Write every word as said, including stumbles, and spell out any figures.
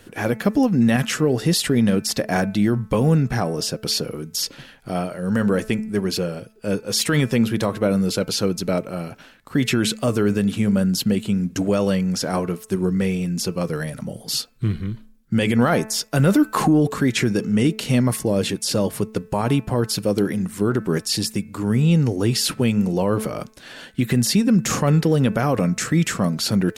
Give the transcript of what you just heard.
had a couple of natural history notes to add to your Bone Palace episodes. Uh, I remember, I think there was a, a, a string of things we talked about in those episodes about uh, creatures other than humans making dwellings out of the remains of other animals. Mm-hmm. Megan writes, another cool creature that may camouflage itself with the body parts of other invertebrates is the green lacewing larva. You can see them trundling about on tree trunks under